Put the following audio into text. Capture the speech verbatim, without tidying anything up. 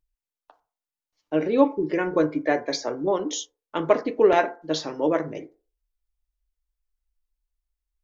El riu acull gran quantitat de salmons, en particular de salmó vermell.